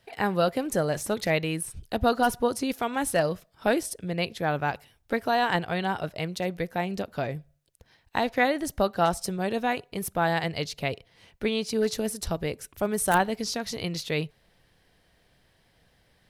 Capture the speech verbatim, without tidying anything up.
And welcome to Let's Talk Tradies, a podcast brought to you from myself, host Monique Dralovac, bricklayer and owner of m j bricklaying dot co. I have created this podcast to motivate, inspire and educate, bringing you to a choice of topics from inside the construction industry